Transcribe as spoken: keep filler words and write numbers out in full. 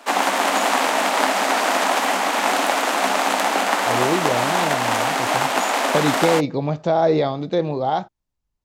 Uy, bueno, bueno, entonces, pero ¿y qué? ¿Y cómo está? ¿Y a dónde te mudaste?